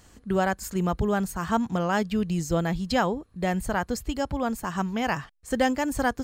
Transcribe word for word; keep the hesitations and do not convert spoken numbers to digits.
dua ratus lima puluhan saham melaju di zona hijau dan seratus tiga puluhan saham merah. Sedangkan seratus